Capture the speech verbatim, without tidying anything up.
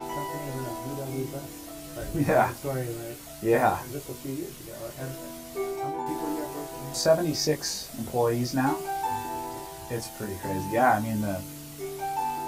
company and then B W bus. Like, yeah. Story, like, yeah. Just a few years ago. Like, how many people are you have working? seventy-six employees now. It's pretty crazy. Yeah, I mean the